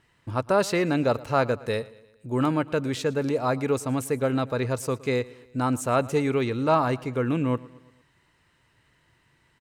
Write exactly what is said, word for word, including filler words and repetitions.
ಹತಾಶೆ ನಂಗ್ ಅರ್ಥಾಗತ್ತೆ. ಗುಣಮಟ್ಟದ್ ವಿಷ್ಯದಲ್ಲಿ ಆಗಿರೋ ಸಮಸ್ಯೆಗಳ್ನ ಪರಿಹರ್ಸೋಕೆ ನಾನ್ ಸಾಧ್ಯ ಇರೋ ಎಲ್ಲಾ ಆಯ್ಕೆಗಳ್ನೂ ನೋಡ್